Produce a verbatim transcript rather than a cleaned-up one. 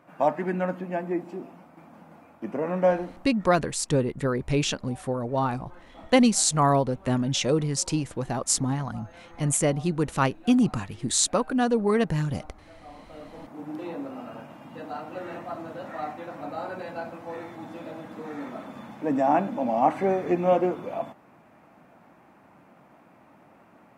Party പിന്തുണച്ചു, ഞാൻ ജയിച്ചു. ഇത്രയാണ് ഉണ്ടായത്. Big Brother stood it very patiently for a while. Then he snarled at them and showed his teeth without smiling and said he would fight anybody who spoke another word about it. ഞാൻ മാഷ് എന്നത്